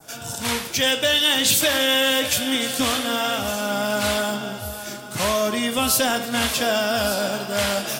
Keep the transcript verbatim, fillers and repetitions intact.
خوب که بهش فکر میکنم کاری واسد نکردم